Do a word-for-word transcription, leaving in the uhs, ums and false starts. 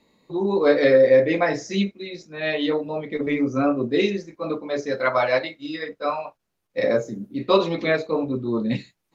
É, é bem mais simples, né? E é o nome que eu venho usando desde quando eu comecei a trabalhar de guia. Então, é assim, e todos me conhecem como Dudu, né?